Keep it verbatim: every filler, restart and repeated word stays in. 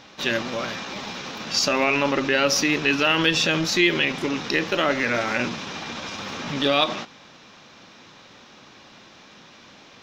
चइबो आहे। सवाल नंबर ॿियासी, निज़ाम शमसी में कुल केतिरा गिरह आहिनि? जवाब